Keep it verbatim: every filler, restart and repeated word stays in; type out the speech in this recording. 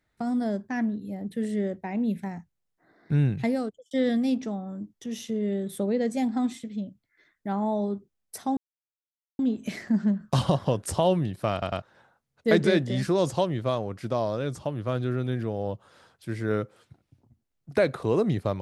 方的大米，就是白米饭，嗯，还有就是那种就是所谓的健康食品，然后米，哦，糙米饭。哎，对对，你一对对，说到糙米饭，我知道那个糙米饭就是那种就是带壳的米饭嘛。